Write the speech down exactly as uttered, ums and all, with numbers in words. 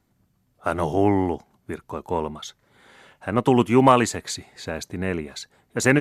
Hän on hullu, virkkoi kolmas. Hän on tullut jumaliseksi, säästi neljäs. Ja se nyt